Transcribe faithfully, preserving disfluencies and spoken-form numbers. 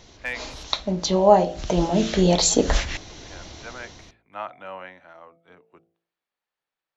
Джой, ты мой персик. Pandemic, not knowing how it would